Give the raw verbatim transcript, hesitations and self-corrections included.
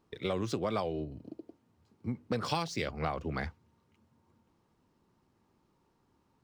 เรารู้สึกว่าเราเป็นข้อเสียของเราถูกไหม